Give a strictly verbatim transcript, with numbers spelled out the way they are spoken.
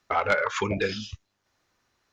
erfunden.